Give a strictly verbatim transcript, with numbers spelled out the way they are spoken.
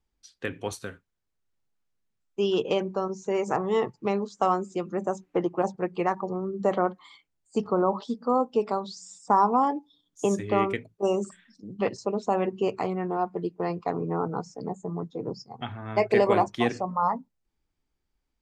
del póster. Sí, entonces a mí me, me gustaban siempre estas películas porque era como un terror psicológico que causaban. Sí, que, Entonces, ve- solo saber que hay una nueva película en camino, no sé, me hace mucha ilusión. Ya ajá, que que luego las cualquier, pasó mal.